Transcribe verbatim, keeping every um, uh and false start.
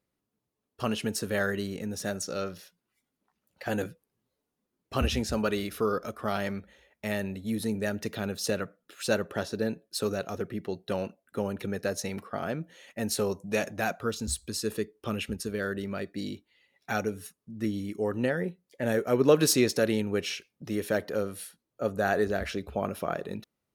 punishment severity in the sense of kind of punishing somebody for a crime and using them to kind of set a set a precedent so that other people don't go and commit that same crime. And so that that person's specific punishment severity might be out of the ordinary. And I, I would love to see a study in which the effect of of that is actually quantified. And